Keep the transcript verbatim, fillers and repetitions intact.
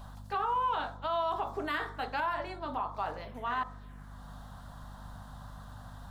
ก็เออขอบคุณนะแต่ก็รีบมาบอกก่อนเลยเพราะว่า